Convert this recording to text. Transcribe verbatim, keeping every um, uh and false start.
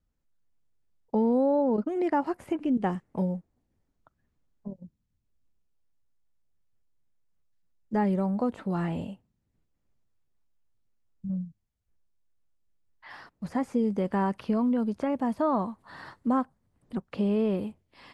오, 흥미가 확 생긴다. 어, 어. 나 이런 거 좋아해. 음. 뭐 사실 내가 기억력이 짧아서 막 이렇게